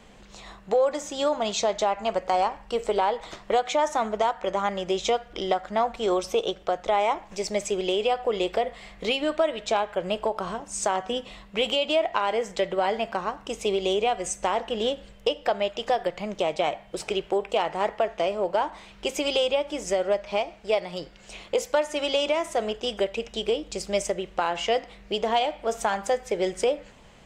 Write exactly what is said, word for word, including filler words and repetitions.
Board CEO Manisha Jat ने बताया कि फिलहाल रक्षा संपदा प्रधान निदेशक लखनऊ की ओर से एक पत्र आया जिसमें सिविल एरिया को लेकर रिव्यू पर विचार करने को कहा। साथ ही ब्रिगेडियर आर एस डडवाल ने कहा कि सिविल एरिया विस्तार के लिए एक कमेटी का गठन किया जाए। उसकी रिपोर्ट के आधार पर तय होगा कि सिविल एरिया की जरूरत है या नहीं। इस पर सिविल एरिया समिति गठित की गई जिसमें सभी पार्षद, विधायक व सांसद सिविल से